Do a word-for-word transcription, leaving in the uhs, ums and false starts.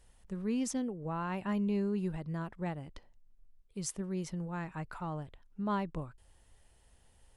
The reason why I knew you had not read it is the reason why I call it my book.